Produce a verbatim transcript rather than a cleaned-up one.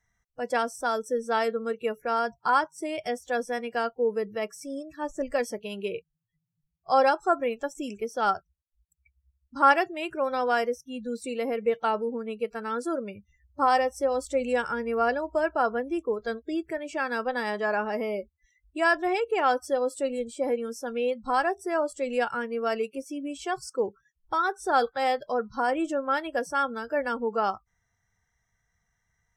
पचास साल से ज़ायद उम्र के अफराद आज से एस्ट्राज़ेनेका कोविड वैक्सीन हासिल कर सकेंगे। और अब खबरें तफसील के साथ। भारत में कोरोना वायरस की दूसरी लहर बेकाबू होने के तनाजुर में भारत से ऑस्ट्रेलिया आने वालों पर पाबंदी को तनकीद का निशाना बनाया जा रहा है। याद रहे कि आज से ऑस्ट्रेलियन शहरियों समेत भारत से ऑस्ट्रेलिया आने वाले किसी भी शख्स को पाँच साल कैद और भारी जुर्माने का सामना करना होगा।